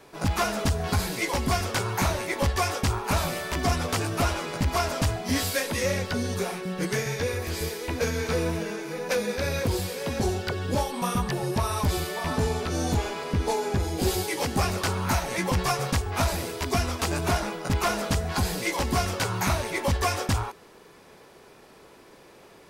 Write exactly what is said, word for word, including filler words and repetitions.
Il fait des bougas, bébé.